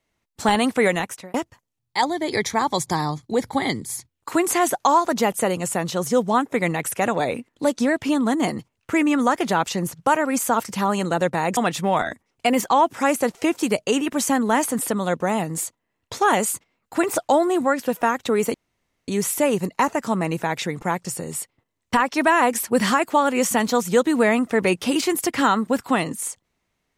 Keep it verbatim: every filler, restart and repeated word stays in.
Planning for your next trip? Elevate your travel style with Quince. Quince has all the jet-setting essentials you'll want for your next getaway, like European linen, premium luggage options, buttery soft Italian leather bags, so much more. And is all priced at fifty to eighty percent less than similar brands. Plus, Quince only works with factories that use safe and ethical manufacturing practices. Pack your bags with high-quality essentials you'll be wearing for vacations to come with Quince.